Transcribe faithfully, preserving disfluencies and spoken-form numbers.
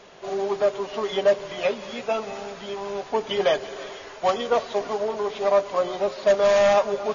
الموءودة سئلت بأي ذنب قتلت وإذا الصحف نشرت وإذا السماء